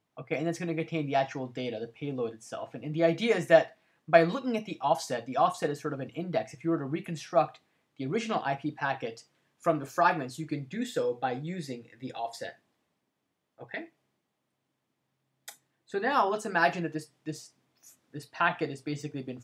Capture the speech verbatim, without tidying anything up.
Okay, and it's going to contain the actual data, the payload itself. And, and the idea is that by looking at the offset, the offset is sort of an index. If you were to reconstruct the original I P packet from the fragments, you can do so by using the offset. Okay? So now let's imagine that this, this, this packet has basically been